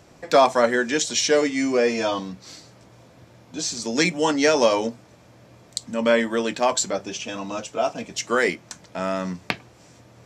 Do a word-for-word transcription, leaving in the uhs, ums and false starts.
off right here just to show you a um, this is the Lead One Yellow. Nobody really talks about this channel much, but I think it's great. Um,